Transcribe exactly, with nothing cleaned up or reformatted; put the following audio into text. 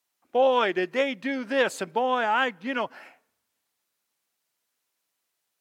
Boy, did they do this, and boy, I, you know.